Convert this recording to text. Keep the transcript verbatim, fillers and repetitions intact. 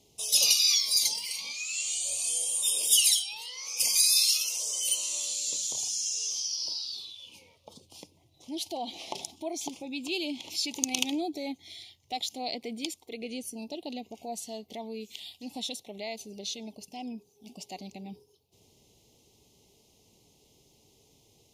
Ну что, поросль победили в считанные минуты, так что этот диск пригодится не только для покоса травы, но хорошо справляется с большими кустами и кустарниками.